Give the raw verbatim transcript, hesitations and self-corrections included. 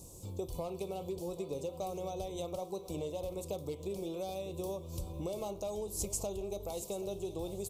जो front camera भी बहुत ही गजब का होने वाला है। यहाँ पर आपको तीन हज़ार एम एच का बैटरी मिल रहा है, जो मैं मानता हूँ सिक्स थाउजेंड के प्राइस के अंदर जो दो जी बी